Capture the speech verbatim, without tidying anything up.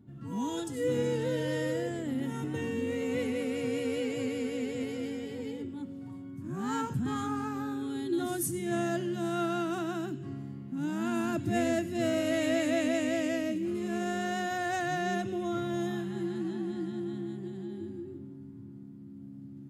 Mon Dieu m'aime, papa nos ciels a éveillé moi.